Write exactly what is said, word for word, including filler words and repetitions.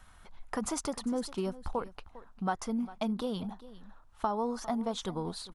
consisted mostly of pork, mutton, and game, fowls and vegetables.